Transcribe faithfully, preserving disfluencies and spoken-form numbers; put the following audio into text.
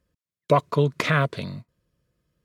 buckle capping.